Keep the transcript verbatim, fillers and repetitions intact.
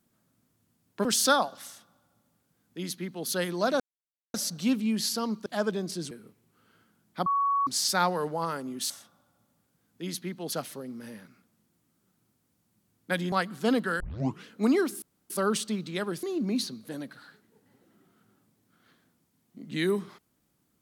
For self, these people say, let us give you something evidence is new. How about some sour wine, you These people suffering man. Now, do you like vinegar? When you're thirsty, do you ever think, need me some vinegar? You?